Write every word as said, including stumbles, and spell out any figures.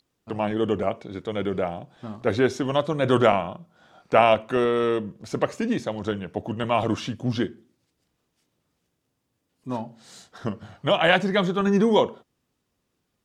to má někdo dodat, že to nedodá. No. Takže jestli ona to nedodá, tak se pak stydí samozřejmě, pokud nemá hruší kůži. No. No a já ti říkám, že to není důvod.